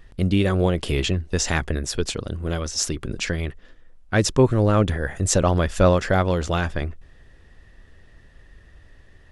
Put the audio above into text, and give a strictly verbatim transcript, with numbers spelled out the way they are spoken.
Indeed, on one occasion, this happened in Switzerland when I was asleep in the train, I had spoken aloud to her and set all my fellow travelers laughing.